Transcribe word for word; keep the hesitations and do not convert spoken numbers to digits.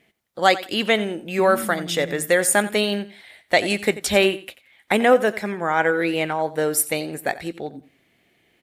like even your friendship? Is there something that you could take? I know the camaraderie and all those things that people